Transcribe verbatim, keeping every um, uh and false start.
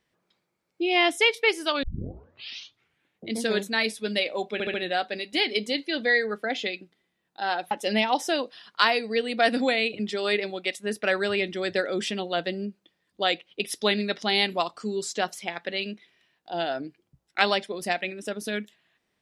Yeah, safe space is always... And mm-hmm. so it's nice when they open it up, and it did. It did feel very refreshing. Uh, and they also, I really, by the way, enjoyed, and we'll get to this, but I really enjoyed their Ocean Eleven, like, explaining the plan while cool stuff's happening. Um, I liked what was happening in this episode.